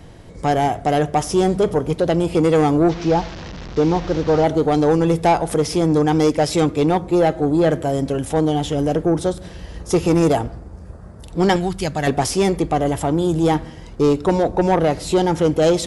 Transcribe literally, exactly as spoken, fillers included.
para, para los pacientes, porque esto también genera una angustia. Tenemos que recordar que cuando uno le está ofreciendo una medicación que no queda cubierta dentro del Fondo Nacional de Recursos, se genera una angustia para el paciente, para la familia, eh, cómo, cómo reaccionan frente a eso.